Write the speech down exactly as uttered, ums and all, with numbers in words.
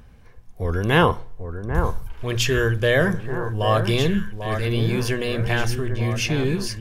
Order now. Order now. Once you're there, log in with any username, password you choose.